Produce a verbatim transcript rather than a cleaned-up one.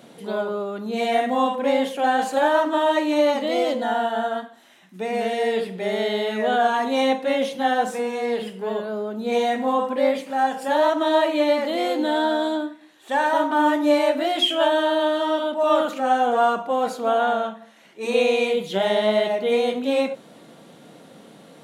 Niemu przyszła sama jedyna, byś była niepyszna, byś był. Niemu przyszła sama jedyna, sama nie wyszła, posłała posła i że ty mnie